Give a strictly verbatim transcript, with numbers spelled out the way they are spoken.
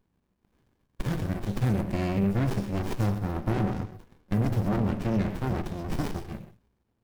他本来 attended the University of South Alabama and went on to junior college in Mississippi.